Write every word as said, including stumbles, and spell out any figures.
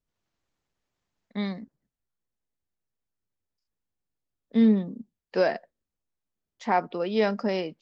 嗯嗯，对，差不多，一人可以